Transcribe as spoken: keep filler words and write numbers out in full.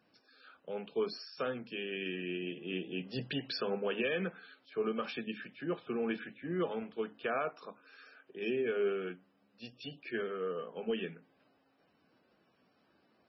entre cinq et, et, et dix pips en moyenne. Sur le marché des futurs, selon les futurs, entre quatre et euh, dix ticks euh, en moyenne.